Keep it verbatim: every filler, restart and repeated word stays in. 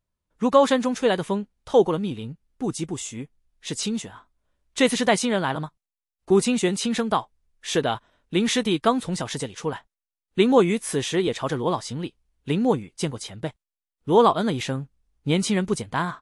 如高山中吹来的风，透过了密林，不疾不徐。是清玄啊，这次是带新人来了吗？古清玄轻声道：“是的，林师弟刚从小世界里出来。”林墨雨此时也朝着罗老行礼。林墨雨见过前辈。罗老嗯了一声：“年轻人不简单啊。”